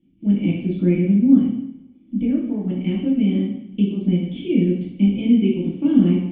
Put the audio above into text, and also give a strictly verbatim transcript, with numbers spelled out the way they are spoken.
when x is greater than one. Therefore, when f of n equals n cubed and n is equal to five,